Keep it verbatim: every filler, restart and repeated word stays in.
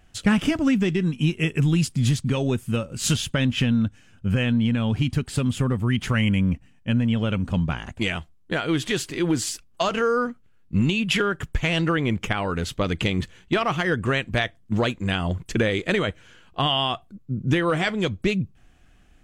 I can't believe they didn't e- at least just go with the suspension. Then, you know, he took some sort of retraining, and then you let him come back. Yeah. Yeah, it was just, it was utter knee-jerk pandering and cowardice by the Kings. You ought to hire Grant back right now, today. Anyway, uh, they were having a big